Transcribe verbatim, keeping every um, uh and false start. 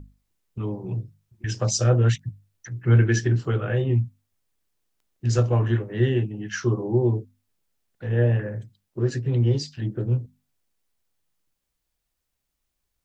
no mês passado, acho que foi a primeira vez que ele foi lá e eles aplaudiram ele, ele chorou, é coisa que ninguém explica, né?